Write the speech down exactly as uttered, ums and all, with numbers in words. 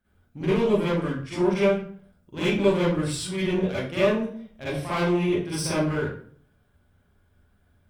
Middle November, Georgia. Late November, Sweden again. And finally, December,